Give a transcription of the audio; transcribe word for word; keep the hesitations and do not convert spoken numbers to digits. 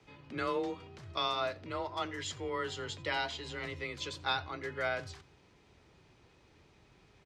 No, uh, no underscores or dashes or anything. It's just at undergrads.